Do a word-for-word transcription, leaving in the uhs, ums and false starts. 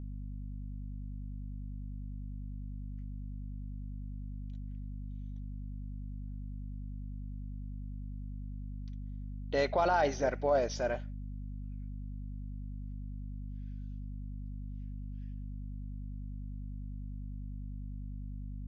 The Equalizer può essere.